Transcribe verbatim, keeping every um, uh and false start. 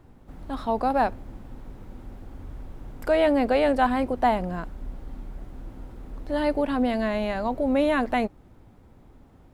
แล้วเขาก็แบบก็ยังไงก็ยังจะให้กูแต่งอะจะให้กูทำยังไงอะก็กูไม่อยากแต่ง